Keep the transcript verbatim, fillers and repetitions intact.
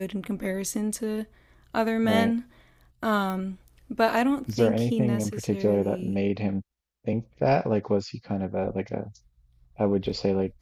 in comparison to other men. Right. Um, but I don't Is there think he anything in particular that necessarily. made him think that? Like, was he kind of a like a, I would just say like